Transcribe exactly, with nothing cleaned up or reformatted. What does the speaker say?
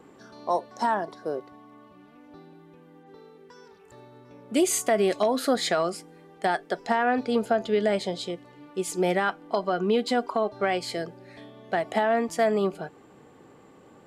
of parenthood. This study also shows that the parent-infant relationship is made up of a mutual cooperation by parents and infant.